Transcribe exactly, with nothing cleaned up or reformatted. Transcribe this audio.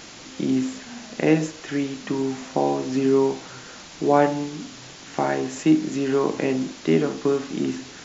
is S three two four Zero one five six Zero and date of birth is